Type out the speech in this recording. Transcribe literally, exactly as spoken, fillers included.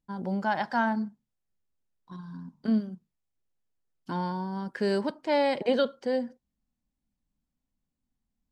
아, 뭔가 약간, 아, 음, 어, 그 호텔, 리조트?